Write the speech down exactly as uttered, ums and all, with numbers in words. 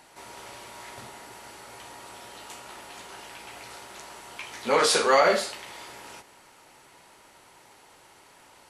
Notice it rise?